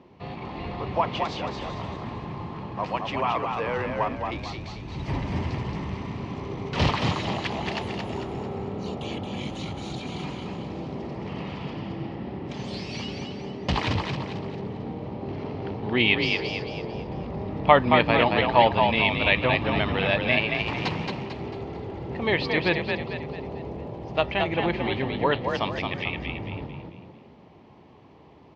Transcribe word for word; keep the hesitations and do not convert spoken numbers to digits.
But watch yourself. I want you out of there in one piece. Reeves. Pardon me if I don't recall the name, but I don't remember that name. Come here, stupid. Stop trying to get away from me. You're worth something to me.